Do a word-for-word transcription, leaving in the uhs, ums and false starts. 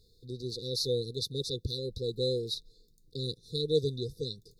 It is also, I guess, much like power play goals, uh, harder than you think.